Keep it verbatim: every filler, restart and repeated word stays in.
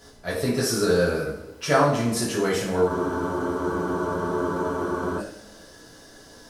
I think this is a challenging situation where we're